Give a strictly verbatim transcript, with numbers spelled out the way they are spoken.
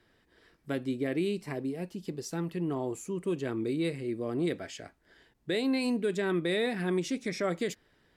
و دیگری طبیعتی که به سمت ناسوت و جنبه حیوانی بشر. بین این دو جنبه همیشه کشاکش.